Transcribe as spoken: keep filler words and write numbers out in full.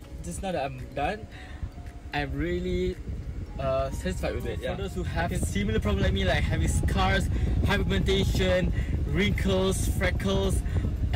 Just now that I'm done, I'm really uh, satisfied with it. For yeah. those who have similar problem like me, like having scars, hyperpigmentation, wrinkles, freckles,